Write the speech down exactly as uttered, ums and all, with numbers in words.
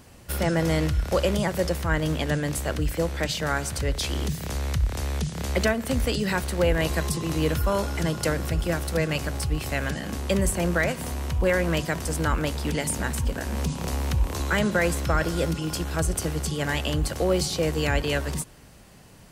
feminine, or any other defining elements that we feel pressurized to achieve. I don't think that you have to wear makeup to be beautiful, and I don't think you have to wear makeup to be feminine. In the same breath, wearing makeup does not make you less masculine. I embrace body and beauty positivity, and I aim to always share the idea of